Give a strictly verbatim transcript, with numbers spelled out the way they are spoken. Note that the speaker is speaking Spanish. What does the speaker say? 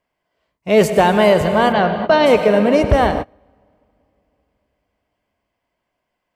Esta media semana, vaya que la menita.